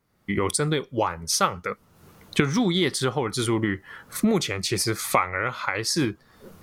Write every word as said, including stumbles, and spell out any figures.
有针对晚上的就入夜之后的自述率，目前其实反而还是